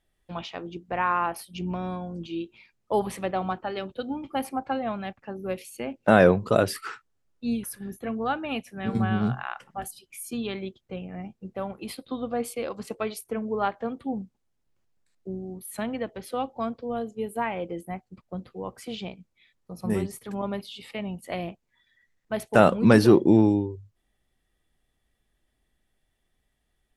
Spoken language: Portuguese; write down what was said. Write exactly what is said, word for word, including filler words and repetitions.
uma chave de braço, de mão, de... Ou você vai dar um mata-leão. Todo mundo conhece o mata-leão, né? Por causa do U F C. Ah, é um clássico. Isso, um estrangulamento, né? Uma, Uhum. uma asfixia ali que tem, né? Então, isso tudo vai ser... Você pode estrangular tanto o sangue da pessoa quanto as vias aéreas, né? Quanto o oxigênio. Então, são dois Eita. estrangulamentos diferentes. É. Mas, pô, Tá, muito mas o, bom. o,